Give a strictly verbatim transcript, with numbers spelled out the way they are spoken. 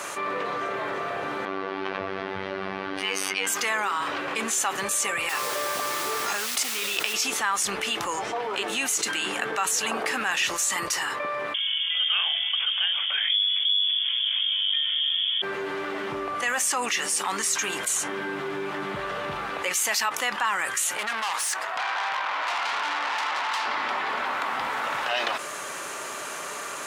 This is Deraa in southern Syria. Home to nearly eighty thousand people, it used to be a bustling commercial center. There are soldiers on the streets. They've set up their barracks in a mosque.